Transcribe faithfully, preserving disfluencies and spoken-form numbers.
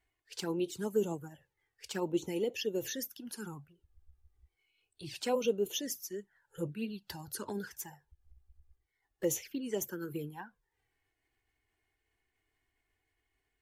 Chciał mieć nowy rower. Chciał być najlepszy we wszystkim, co robi. I chciał, żeby wszyscy robili to, co on chce. Bez chwili zastanowienia